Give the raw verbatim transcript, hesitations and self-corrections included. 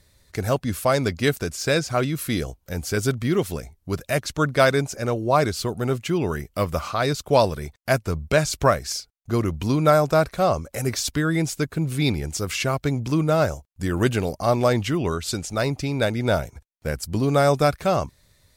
can help you find the gift that says how you feel and says it beautifully, with expert guidance and a wide assortment of jewelry of the highest quality at the best price. Go to Blue Nile dot com and experience the convenience of shopping Blue Nile, the original online jeweler since nineteen ninety-nine. That's Blue Nile dot com.